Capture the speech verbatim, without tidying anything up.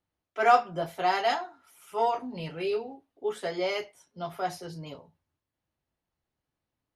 Prop de frare, forn ni riu, ocellet, no faces niu.